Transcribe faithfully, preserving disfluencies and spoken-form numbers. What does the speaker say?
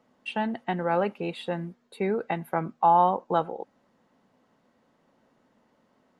promotion and relegation to and from all levels.